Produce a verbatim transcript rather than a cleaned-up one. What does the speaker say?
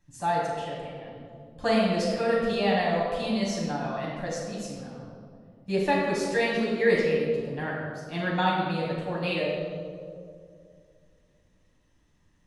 sides of Chopin, playing this coda piano pianissimo and prestissimo. The effect was strangely irritating to the nerves and reminded me of a tornado